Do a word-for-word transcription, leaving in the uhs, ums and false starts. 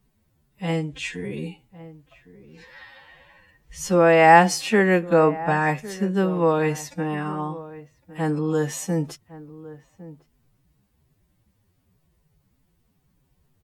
entry. Entry. So I asked her to go back to the voicemail and listen to and listen.